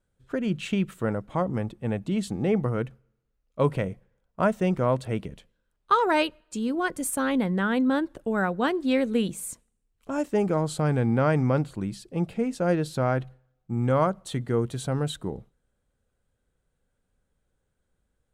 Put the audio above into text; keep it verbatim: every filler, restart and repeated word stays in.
Pretty cheap for an apartment in a decent neighborhood. Okay, I think I'll take it. All right, do you want to sign a nine-month or a one-year lease? I think I'll sign a nine-month lease in case I decide not to go to summer school.